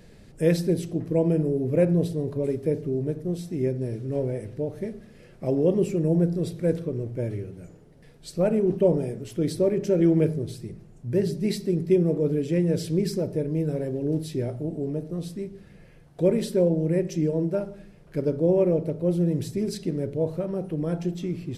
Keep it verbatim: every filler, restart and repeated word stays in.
estetsku promenu u vrednosnom kvalitetu umetnosti jedne nove epohe, a u odnosu na umetnost prethodnog perioda. Stvar je u tome što istoričari umetnosti bez distinktivnog određenja smisla termina revolucija u umetnosti koriste ovu reč i onda kada govore o takozvanim stilskim epohama, tumačeći ih